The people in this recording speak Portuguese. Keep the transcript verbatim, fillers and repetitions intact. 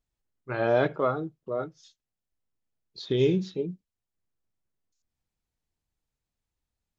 É, claro, claro. Sim, sim.